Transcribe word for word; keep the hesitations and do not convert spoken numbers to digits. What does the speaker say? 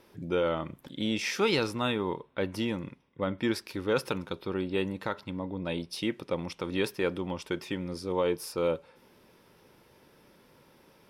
Да. И еще я знаю один вампирский вестерн, который я никак не могу найти, потому что в детстве я думал, что этот фильм называется